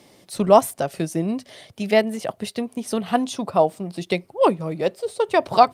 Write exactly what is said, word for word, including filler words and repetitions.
zu lost dafür sind, die werden sich auch bestimmt nicht so 'n Handschuh kaufen und sich denken: „Oh ja, jetzt ist das ja praktisch.“